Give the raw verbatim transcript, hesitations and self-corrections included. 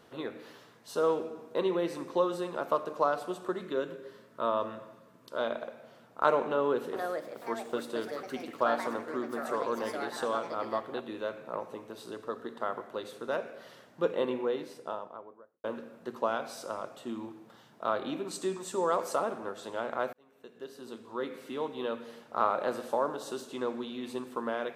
Here. So, anyways, in closing, I thought the class was pretty good. Um, uh, I don't know if, if, if we're supposed to critique the class on improvements or, or negatives, so I, I'm not going to do that. I don't think this is the appropriate time or place for that. But anyways, um, I would recommend the class uh, to uh, even students who are outside of nursing. I, I think that this is a great field. You know, uh, as a pharmacist, you know, we use informatics